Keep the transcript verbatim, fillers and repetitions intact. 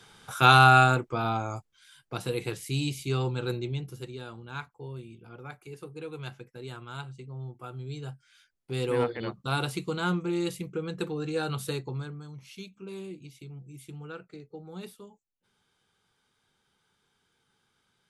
trabajar, para hacer ejercicio, mi rendimiento sería un asco y la verdad es que eso creo que me afectaría más, así como para mi vida. Me Pero imagino. estar así con hambre, simplemente podría, no sé, comerme un chicle y, sim- y simular que como eso.